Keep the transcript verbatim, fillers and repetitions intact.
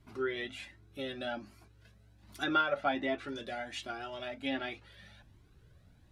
bridge, and um, I modified that from the Dar style. And again, I